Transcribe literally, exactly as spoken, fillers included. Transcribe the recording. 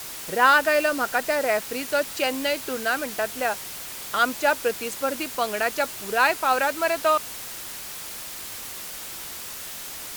राग आयलो म्हाका त्या रॅफ्रीचो चेन्नय टुर्नामेंटांतल्या. आमच्या प्रतिस्पर्धी पंगडाच्या पुराय फावराद मरे तो.